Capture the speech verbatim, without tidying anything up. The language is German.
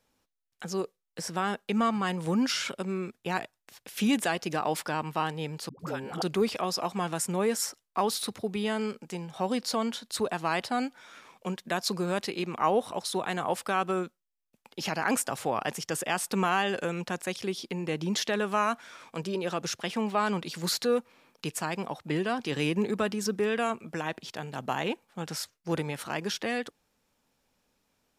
Also es war immer mein Wunsch, ähm, ja, vielseitige Aufgaben wahrnehmen zu können. Also durchaus auch mal was Neues auszuprobieren, den Horizont zu erweitern. Und dazu gehörte eben auch, auch so eine Aufgabe. Ich hatte Angst davor, als ich das erste Mal ähm, tatsächlich in der Dienststelle war und die in ihrer Besprechung waren und ich wusste, die zeigen auch Bilder, die reden über diese Bilder, bleibe ich dann dabei, weil das wurde mir freigestellt.